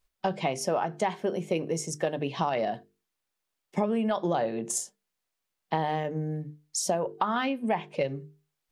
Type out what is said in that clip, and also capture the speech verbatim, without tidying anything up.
Okay, so I definitely think this is going to be higher. Probably not loads. Um, so I reckon